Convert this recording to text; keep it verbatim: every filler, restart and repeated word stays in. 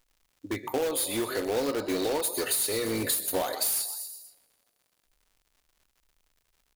Because you have already lost your savings twice.